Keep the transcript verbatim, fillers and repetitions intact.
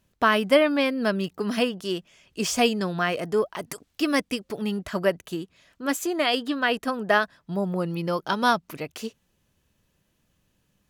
Spider-Man ꯃꯃꯤ ꯀꯨꯝꯍꯩꯒꯤ ꯏꯁꯩ ꯅꯣꯡꯃꯥꯏ ꯑꯗꯨ ꯑꯗꯨꯛꯀꯤ ꯃꯇꯤꯛ ꯄꯨꯛꯅꯤꯡ ꯊꯧꯒꯠꯈꯤ, ꯃꯁꯤꯅ ꯑꯩꯒꯤ ꯃꯥꯏꯊꯣꯡꯗ ꯃꯣꯃꯣꯟ ꯃꯤꯅꯣꯛ ꯑꯃ ꯄꯨꯔꯛꯈꯤ ꯫